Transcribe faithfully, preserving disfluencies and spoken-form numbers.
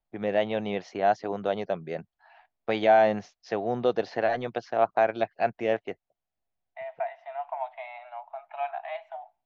Primer año de universidad, segundo año también. Pues ya en segundo, tercer año empecé a bajar la cantidad de fiestas. Epa, y si uno como que no controla eso,